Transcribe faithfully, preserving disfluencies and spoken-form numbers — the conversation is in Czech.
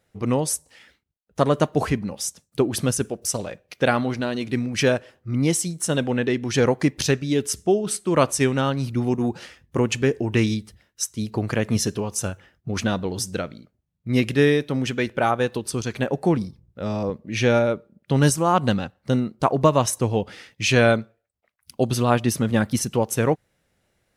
Drobnost, tato pochybnost, to už jsme si popsali, která možná někdy může měsíce nebo nedej bože roky přebíjet spoustu racionálních důvodů, proč by odejít z té konkrétní situace možná bylo zdravý. Někdy to může být právě to, co řekne okolí, že to nezvládneme, ten, ta obava z toho, že obzvlášť, když jsme v nějaké situaci rok,